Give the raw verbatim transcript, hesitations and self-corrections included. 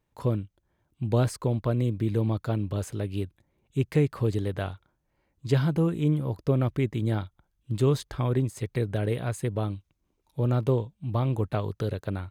ᱠᱷᱚᱱ ᱵᱟᱥ ᱠᱳᱢᱯᱟᱱᱤ ᱵᱤᱞᱚᱢ ᱟᱠᱟᱱ ᱵᱟᱥ ᱞᱟᱹᱜᱤᱫ ᱤᱠᱟᱹᱭ ᱠᱷᱚᱡ ᱞᱮᱫᱟ, ᱡᱟᱦᱟᱸ ᱫᱚ ᱤᱧ ᱚᱠᱛᱚ ᱱᱟᱹᱯᱤᱛ ᱤᱧᱟᱹᱜ ᱡᱚᱥ ᱴᱷᱟᱶ ᱨᱤᱧ ᱥᱮᱴᱮᱨ ᱫᱟᱲᱮᱭᱟᱜᱼᱟ ᱥᱮ ᱵᱟᱝ ᱚᱱᱟ ᱫᱚ ᱵᱟᱝ ᱜᱚᱴᱟ ᱩᱛᱟᱹᱨ ᱟᱠᱟᱱᱟ ᱾